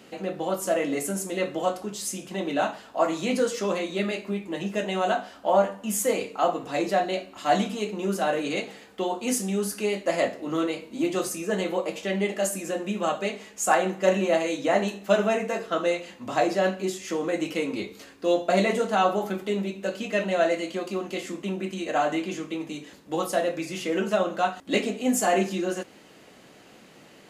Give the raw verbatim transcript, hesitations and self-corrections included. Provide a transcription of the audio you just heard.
में बहुत सारे लेसन्स मिले, बहुत कुछ सीखने मिला और ये जो शो है ये मैं क्विट नहीं करने वाला। और इसे अब भाईजान ने हाल ही की एक न्यूज आ रही है, तो इस न्यूज के तहत उन्होंने ये जो सीजन है वो एक्सटेंडेड का सीजन भी वहां पे साइन कर लिया है, यानी फरवरी तक हमें भाईजान इस शो में दिखेंगे। तो पहले जो था वो पंद्रह वीक तक ही करने वाले थे, क्योंकि उनके शूटिंग भी थी, राधे की शूटिंग थी, बहुत सारे बिजी शेड्यूल था उनका। लेकिन इन सारी चीजों से